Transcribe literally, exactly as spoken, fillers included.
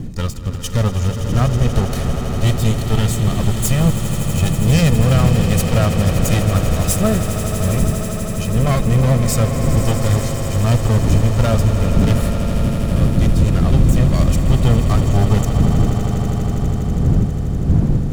teraz to poviem škaredo, že nadmetok detí, ktoré sú na adopciu, že nie je morálne nesprávne chcieť mať vlastné, hej? Že nemal, nemal by sa v že najprv, že vyprázdniť ten trh detí na adopciu a až potom, ak vôbec